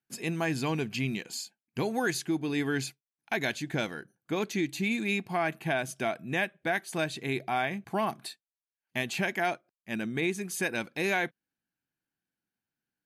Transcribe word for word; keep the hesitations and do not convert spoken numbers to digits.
in my zone of genius. Don't worry, school believers. I got you covered. Go to tuepodcast.net backslash AI prompt and check out an amazing set of A I